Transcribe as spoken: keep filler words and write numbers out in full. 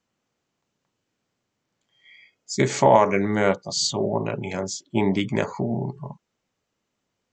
Se fadern möta sonen i hans indignation och